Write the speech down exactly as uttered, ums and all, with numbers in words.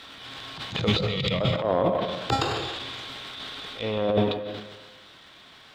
toasting dot com, and